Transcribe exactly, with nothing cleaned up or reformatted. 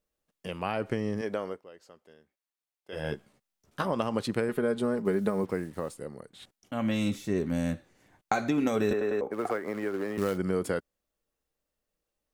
in my opinion, it don't look like something that I don't know how much he paid for that joint, but it don't look like it cost that much. I mean, shit, man. I do know that it looks like any other any other mill tattoo.